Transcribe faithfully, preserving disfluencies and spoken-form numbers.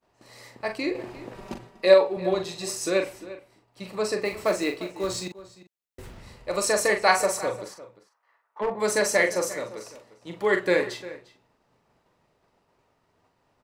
Aqui é o mode de surf. O que, que você tem que fazer? Que consiste... É você acertar essas rampas. Como que você acerta essas rampas? Importante.